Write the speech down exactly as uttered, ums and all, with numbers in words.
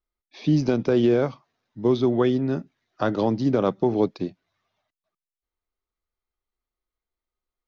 Fils d'un tailleur, Boscawen a grandi dans la pauvreté.